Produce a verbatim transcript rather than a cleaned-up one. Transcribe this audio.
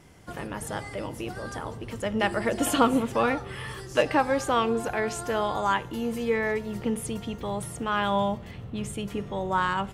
If I mess up, they won't be able to tell because I've never heard the song before. But cover songs are still a lot easier. You can see people smile, you see people laugh.